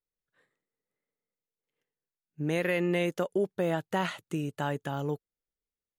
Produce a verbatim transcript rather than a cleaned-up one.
Merenneito upea tähtii taitaa lukea.